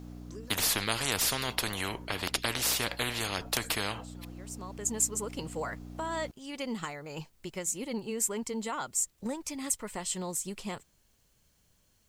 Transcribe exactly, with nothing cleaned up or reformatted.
Il se marie à San Antonio avec Alicia Elvira Tucker. Small business was looking for, but you didn't hire me because you didn't use LinkedIn Jobs. LinkedIn has professionals you can't